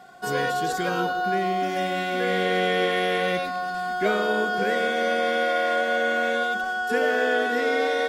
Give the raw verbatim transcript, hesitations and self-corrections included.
Let's just go click, go click, turn it.